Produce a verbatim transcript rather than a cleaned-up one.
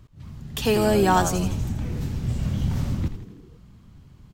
Kayla Yazzie.